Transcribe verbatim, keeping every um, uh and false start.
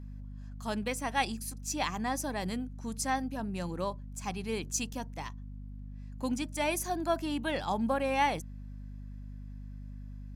건배사가 익숙치 않아서라는 구차한 변명으로 자리를 지켰다. 공직자의 선거 개입을 엄벌해야 할